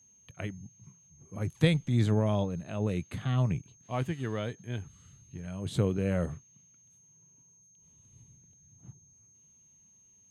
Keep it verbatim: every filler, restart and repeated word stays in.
I I think these are all in L A County. Oh, I think you're right, yeah. You know, so they're